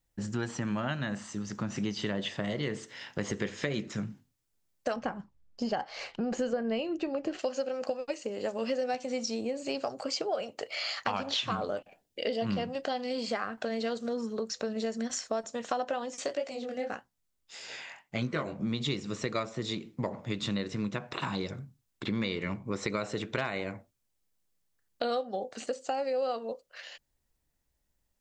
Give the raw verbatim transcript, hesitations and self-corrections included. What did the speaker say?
As duas semanas, se você conseguir tirar de férias, vai ser perfeito. Então tá, já. Não precisa nem de muita força pra me convencer. Já vou reservar quinze dias e vamos curtir muito. Aqui me Ótimo. fala. Eu já quero Hum. me planejar, planejar os meus looks, planejar as minhas fotos. Me fala pra onde você pretende me levar. Então, me diz, você gosta de. Bom, Rio de Janeiro tem muita praia. Primeiro, você gosta de praia? Amo, você sabe, eu amo.